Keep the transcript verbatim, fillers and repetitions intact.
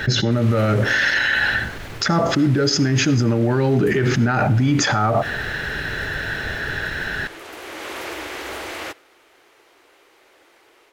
It's one of the top food destinations in the world, if not the top.